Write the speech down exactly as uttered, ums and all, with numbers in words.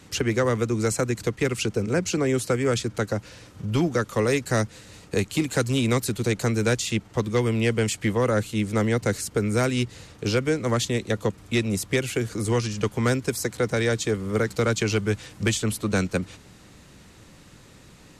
przebiegała według zasady kto pierwszy, ten lepszy. No i ustawiła się taka długa kolejka. Kilka dni i nocy tutaj kandydaci pod gołym niebem w śpiworach i w namiotach spędzali, żeby no właśnie jako jedni z pierwszych złożyć dokumenty w sekretariacie, w rektoracie, żeby być tym studentem.